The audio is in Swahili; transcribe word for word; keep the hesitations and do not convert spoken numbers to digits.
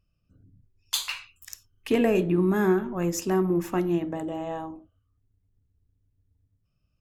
Kila Ijumaa Waislamu hufanya ibada yao.